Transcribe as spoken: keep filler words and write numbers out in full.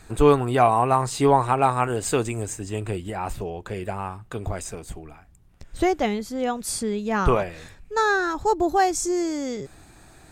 作用的药，然后让希望它让它的射精的时间可以压缩，可以让它更快射出来。所以等于是用吃药。对。那会不会是